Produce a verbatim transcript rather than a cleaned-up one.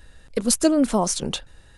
It was still unfastened.